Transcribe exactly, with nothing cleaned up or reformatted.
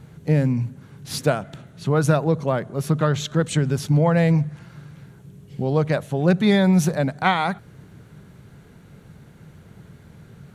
in step. So what does that look like? Let's look at our scripture this morning. We'll look at Philippians and Acts.